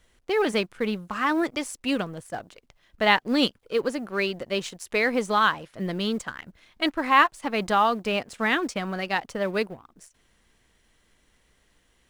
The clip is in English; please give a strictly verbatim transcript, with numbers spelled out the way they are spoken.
There was a pretty violent dispute on the subject, but at length it was agreed that they should spare his life in the meantime, and perhaps have a dog dance round him when they got to their wigwams.